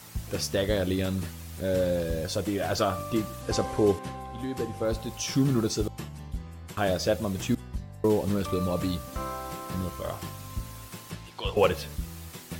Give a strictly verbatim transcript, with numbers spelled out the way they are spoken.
der stacker jeg Leon. Øh, så det er altså, det, altså på i løbet af de første tyve minutter siden har jeg sat mig med tyve, og nu har jeg slået mig op i hundrede og fyrre. Det er gået hurtigt.